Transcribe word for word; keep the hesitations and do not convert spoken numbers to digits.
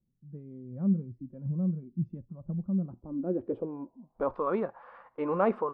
de Android, si tienes un Android, y si esto lo estás buscando en las pantallas, que son peor todavía, en un iPhone